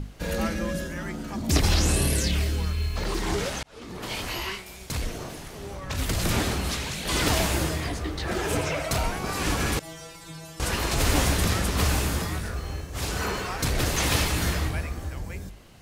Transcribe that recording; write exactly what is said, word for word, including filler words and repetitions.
Are those very comfortable?